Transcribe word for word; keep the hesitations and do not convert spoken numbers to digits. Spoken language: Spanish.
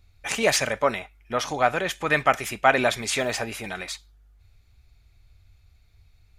Gia se repone. Los jugadores pueden participar en las misiones adicionales.